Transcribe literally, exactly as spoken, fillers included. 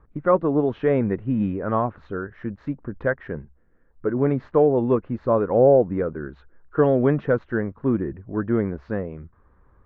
He felt a little shame that he, an officer, should seek protection, but when he stole a look he saw that all the others, Colonel Winchester included, were doing the same.